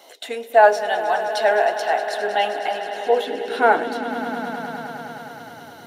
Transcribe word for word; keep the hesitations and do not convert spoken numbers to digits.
The two thousand one terror attacks remain an important part